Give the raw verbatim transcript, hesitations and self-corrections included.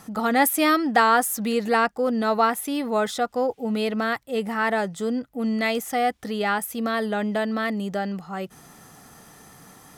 घनश्याम दास बिरलाको नवासी वर्षको उमेरमा एघार जुन उन्नाइस सय त्रियासीमा लन्डनमा निधन भयो।